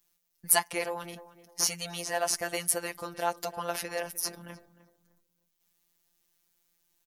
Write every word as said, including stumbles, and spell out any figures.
Zaccheroni si dimise alla scadenza del contratto con la federazione.